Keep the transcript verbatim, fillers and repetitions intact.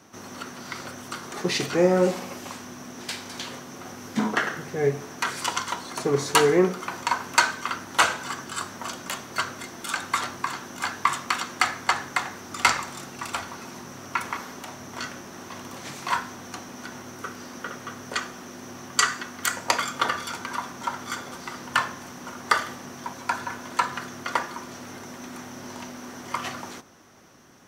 push it down. Okay, just want to screw it in.